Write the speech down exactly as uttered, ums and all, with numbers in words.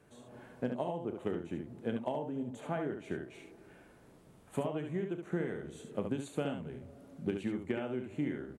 and all the clergy, and all the entire church. Father, hear the prayers of this family that you have gathered here